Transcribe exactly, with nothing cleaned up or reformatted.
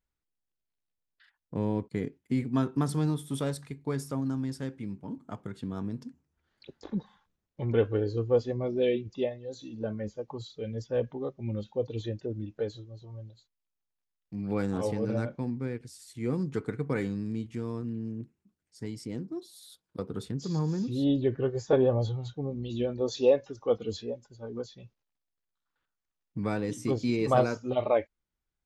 Ok. ¿Y más, más o menos tú sabes qué cuesta una mesa de ping pong aproximadamente? Hombre, pues eso fue hace más de veinte años y la mesa costó en esa época como unos cuatrocientos mil pesos más o menos. Bueno, haciendo una Ahora, conversión, yo creo que por ahí un millón seiscientos, cuatrocientos más o menos. sí, yo creo que estaría más o menos como un millón doscientos, cuatrocientos, algo así. Vale, Y sí, pues y esa más la, la, ra-